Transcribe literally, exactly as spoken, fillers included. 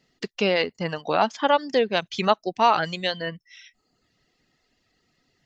어떻게 되는 거야? 사람들 그냥 비 맞고 봐? 아니면은